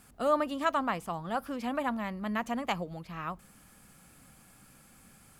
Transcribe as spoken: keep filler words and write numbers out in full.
เออมันกินข้าวตอนบ่ายสองแล้วคือฉันไปทำงานมันนัดฉันตั้งแต่หกโมงเช้า